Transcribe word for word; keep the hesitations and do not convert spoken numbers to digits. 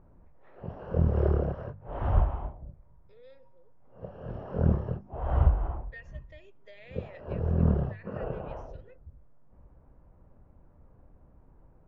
Pra você ter ideia, eu fico na academia só na